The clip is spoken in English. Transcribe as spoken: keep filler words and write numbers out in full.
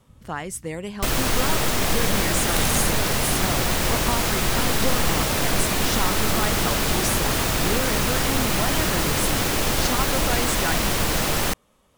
Is there to help you grow. Giving yourself so or offering outdoor offerings. Shopify helps you sell wherever and whatever you sell. Shopify is got you.